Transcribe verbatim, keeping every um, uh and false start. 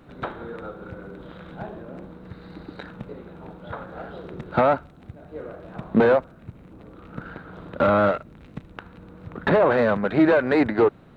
Huh? Bill? Uh, tell him that he doesn't need to go